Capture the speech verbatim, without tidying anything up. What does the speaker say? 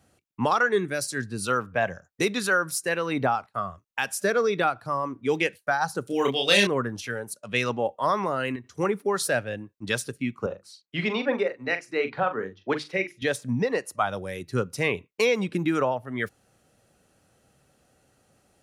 Modern investors deserve better. They deserve Steadily dot com. At Steadily dot com, you'll get fast, affordable landlord insurance available online twenty-four seven in just a few clicks. You can even get next day coverage, which takes just minutes, by the way, to obtain. And you can do it all from your